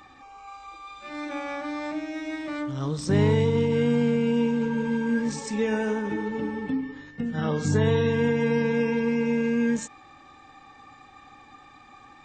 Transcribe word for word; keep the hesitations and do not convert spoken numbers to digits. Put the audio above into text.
Ausência, ausência.